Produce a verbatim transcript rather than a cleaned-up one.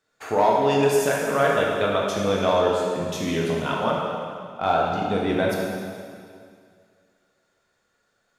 Probably the second ride, like we've done about two million dollars in two years on that one. Uh, you know, the events